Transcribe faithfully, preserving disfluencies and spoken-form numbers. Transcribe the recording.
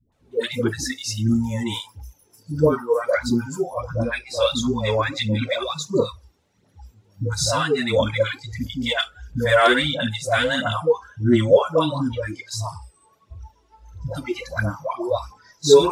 daripada seisi dunia ni, dua-dua rakaat sebelum zuhur adalah lagi solat zuhur yang wajib lebih awal semua. Besarnya reward dengan kita fikir Ferrari dan istana, reward Allah ni lagi besar. Tapi kita tak nampak Allah. So